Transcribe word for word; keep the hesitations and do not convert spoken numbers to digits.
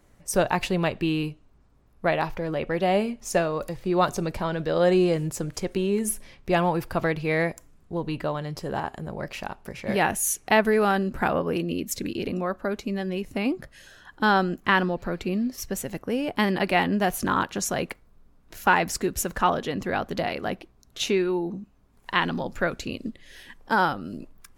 So it actually might be right after Labor Day. So if you want some accountability and some tippies beyond what we've covered here, we'll be going into that in the workshop for sure. Yes. Everyone probably needs to be eating more protein than they think. Um, animal protein specifically. And again, that's not just like five scoops of collagen throughout the day. Like chew animal protein. Um,